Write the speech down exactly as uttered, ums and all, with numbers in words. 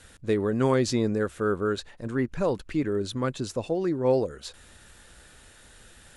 They were noisy in their fervors and repelled Peter as much as the holy rollers.